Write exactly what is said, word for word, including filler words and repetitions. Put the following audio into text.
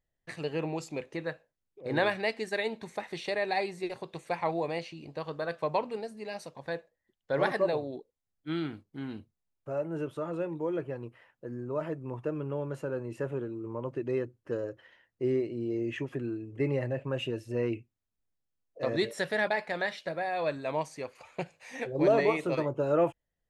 دخل غير مثمر كده. انما ايوه. هناك زارعين تفاح في الشارع، اللي عايز ياخد تفاحه وهو ماشي، انت واخد بالك؟ فبرضه الناس دي لها ثقافات. اه فالواحد طبعا. لو امم امم فانا زي بصراحه زي ما بقول لك يعني، الواحد مهتم ان هو مثلا يسافر المناطق ديت، آه، ايه يشوف الدنيا هناك ماشيه ازاي. طب دي آه، تسافرها بقى كمشتى بقى ولا مصيف؟ والله ولا ايه بص انت ما طيب؟ تعرفش.